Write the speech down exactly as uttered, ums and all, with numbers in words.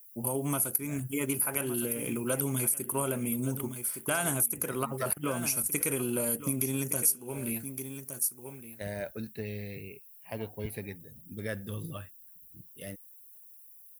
وهم فاكرين ان هي دي الحاجه اللي اللي اولادهم هيفتكروها لما يموتوا. لا، انا هفتكر اللحظه الحلوه، مش هفتكر ال اتنين جنيه اللي انت هتسيبهم لي يعني. آه قلت آه، حاجة كويسة جدا بجد والله يعني.